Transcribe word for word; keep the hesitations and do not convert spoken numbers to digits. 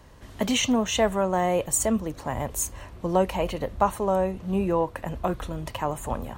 Additional Chevrolet assembly plants were located at Buffalo, New York, and Oakland, California.